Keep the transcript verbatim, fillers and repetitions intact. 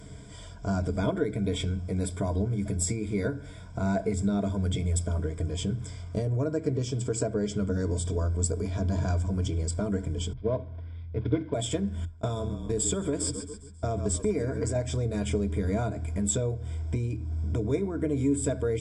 Uh, the boundary condition in this problem, you can see here, uh, is not a homogeneous boundary condition. And one of the conditions for separation of variables to work was that we had to have homogeneous boundary conditions. Well, it's a good question. Um, the surface of the sphere is actually naturally periodic. And so the, the way we're going to use separation